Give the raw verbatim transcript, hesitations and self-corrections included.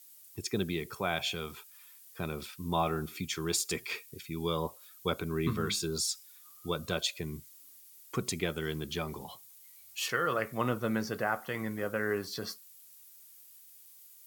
it's going to be a clash of kind of modern futuristic, if you will, weaponry mm-hmm. versus what Dutch can put together in the jungle. Sure. Like one of them is adapting and the other is just